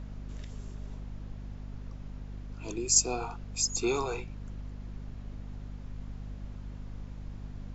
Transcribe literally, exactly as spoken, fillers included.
Алиса, сделай